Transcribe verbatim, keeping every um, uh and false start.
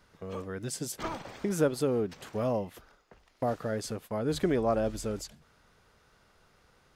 over. This is, I think this is episode twelve, Far Cry so far. There's gonna be a lot of episodes.